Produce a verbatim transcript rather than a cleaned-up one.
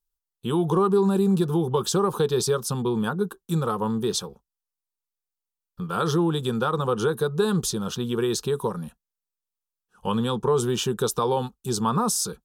и угробил на ринге двух боксеров, хотя сердцем был мягок и нравом весел. Даже у легендарного Джека Демпси нашли еврейские корни. Он имел прозвище Костолом из Манассы,